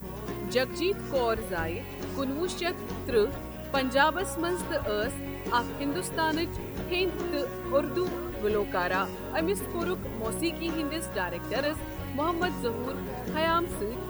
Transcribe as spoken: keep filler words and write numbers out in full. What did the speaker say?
जगजीत कौर زاے کُنوُہ شیتھ ترٕہ پنجابس منٛز تہٕ ٲس اکھ ہندوستانٕچ ہِنٛدی تہٕ اُردوٗ گلوکارہ أمِس کوٚرُکھ موسیقی ہٕنٛدِس ڈایریکٹرس محمد ظہور خیام سۭتۍ